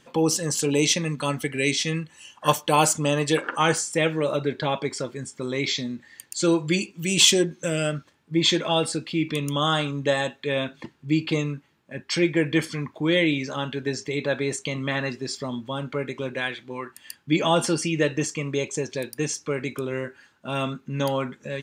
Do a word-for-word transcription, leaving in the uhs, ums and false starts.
Post-installation and configuration of Task Manager are several other topics of installation. So we we should uh, we should also keep in mind that uh, we can uh, trigger different queries onto this database, can manage this from one particular dashboard. We also see that this can be accessed at this particular um, node. Uh,